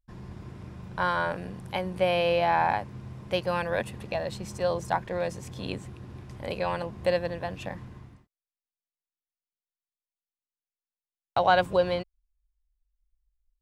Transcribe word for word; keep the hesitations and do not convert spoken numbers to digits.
Um, and they uh, they go on a road trip together. She steals Doctor Rose's keys, and they go on a bit of an adventure. A lot of women